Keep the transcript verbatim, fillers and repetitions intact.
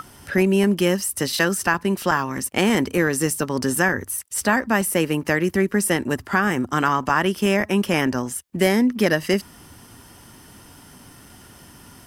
Premium gifts to show-stopping flowers and irresistible desserts. Start by saving thirty-three percent with Prime on all body care and candles. Then get a fifty